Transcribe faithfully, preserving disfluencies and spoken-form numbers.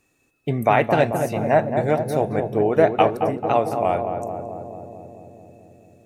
Im weiteren Sinne gehört zur Methode auch die Auswahl.